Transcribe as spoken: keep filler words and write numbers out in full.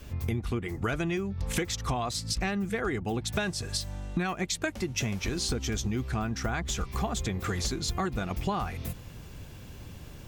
including revenue, fixed costs, and variable expenses. Now, expected changes such as new contracts or cost increases are then applied.